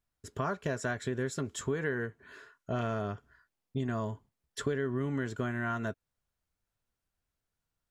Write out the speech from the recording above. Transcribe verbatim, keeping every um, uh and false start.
this podcast, actually, there's some Twitter, uh, you know, Twitter rumors going around that